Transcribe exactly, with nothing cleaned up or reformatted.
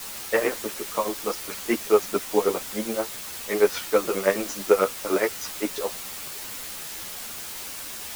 era pertuccont las particlas da fuor la fina ein ils scaldaments da pellets fetg opt.